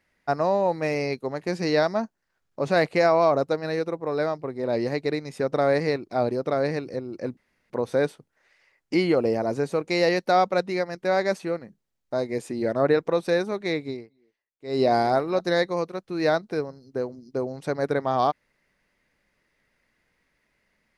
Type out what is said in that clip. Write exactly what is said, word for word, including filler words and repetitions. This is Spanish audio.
Ah, no, me, ¿cómo es que se llama? O sea, es que ahora también hay otro problema porque la vieja quiere iniciar otra vez el, abrir otra vez el, el, el proceso. Y yo le dije al asesor que ya yo estaba prácticamente de vacaciones. O sea, que si iban a abrir el proceso, que, que, que ya lo tenía que coger otro estudiante de un, de un, de un semestre más abajo.